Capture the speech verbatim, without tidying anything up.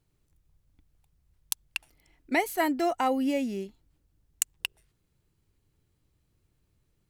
Mensah do awu yeye.